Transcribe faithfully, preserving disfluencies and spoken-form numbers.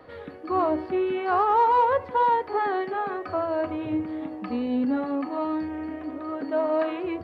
বসিয়াছ ধ্যান করি দীনবন্ধু দয়িত